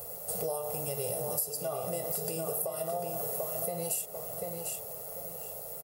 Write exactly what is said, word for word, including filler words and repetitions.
blocking it in. This is not meant to be the final finish. finish.